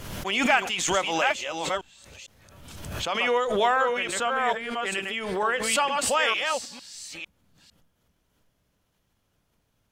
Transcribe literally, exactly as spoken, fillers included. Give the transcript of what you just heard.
When you got these revelations, some of you were, were some of you, and if you were at some place,